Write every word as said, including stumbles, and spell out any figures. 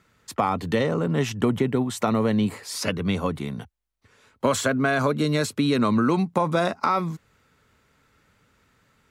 Spát déle než do dědou stanovených sedmi hodin. Po sedmé hodině spí jenom lumpové a...